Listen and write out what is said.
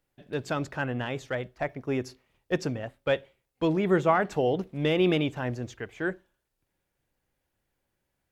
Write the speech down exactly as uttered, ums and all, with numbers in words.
That sounds kind of nice, right? Technically, it's it's a myth, but believers are told many, many times in Scripture,